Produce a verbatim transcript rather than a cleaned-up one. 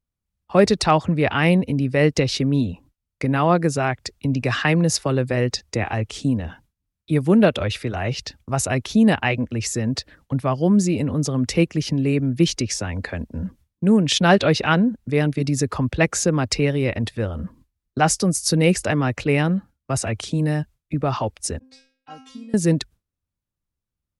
Heute tauchen wir ein in die Welt der Chemie, genauer gesagt in die geheimnisvolle Welt der Alkine. Ihr wundert euch vielleicht, was Alkine eigentlich sind und warum sie in unserem täglichen Leben wichtig sein könnten. Nun, schnallt euch an, während wir diese komplexe Materie entwirren. Lasst uns zunächst einmal klären, was Alkine überhaupt sind. Alkine sind